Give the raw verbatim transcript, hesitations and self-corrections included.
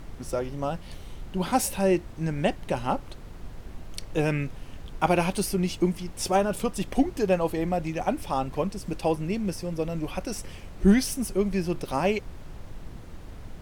sage ich mal. Du hast halt eine Map gehabt, ähm, aber da hattest du nicht irgendwie zweihundertvierzig Punkte dann auf einmal, die du anfahren konntest mit tausend Nebenmissionen, sondern du hattest höchstens irgendwie so drei